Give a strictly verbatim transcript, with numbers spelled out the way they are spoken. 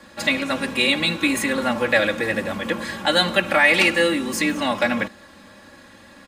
നമുക്ക് gaming P സികൾ നമുക്ക് develop ചെയ്തെടുക്കാൻ പറ്റും. അത് നമുക്ക് ട്രയൽ ചെയ്ത് യൂസ് ചെയ്ത് നോക്കാനും പറ്റും.